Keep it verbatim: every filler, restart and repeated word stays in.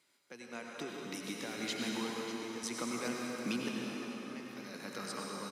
Pedig már több digitális megoldás létezik, amivel minden megfelelhet az adott